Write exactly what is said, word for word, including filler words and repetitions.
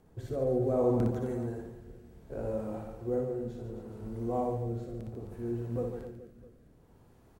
So well between uh, reverence and love, with some confusion, but